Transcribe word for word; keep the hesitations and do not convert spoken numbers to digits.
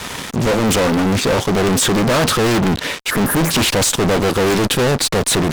Warum soll man nicht auch über den Zölibat reden? Ich bin glücklich, dass darüber geredet wird. Der Zölibat